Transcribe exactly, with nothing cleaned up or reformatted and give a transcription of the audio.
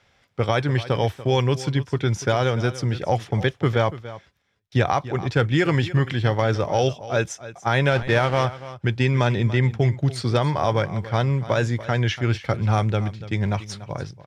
bereite mich darauf vor, nutze die Potenziale und setze mich auch vom Wettbewerb hier ab und etabliere mich möglicherweise auch als einer derer, mit denen man in dem Punkt gut zusammenarbeiten kann, weil sie keine Schwierigkeiten haben, damit die Dinge nachzuweisen.